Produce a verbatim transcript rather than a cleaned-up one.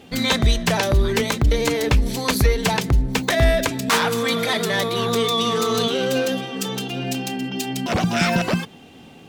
Africa,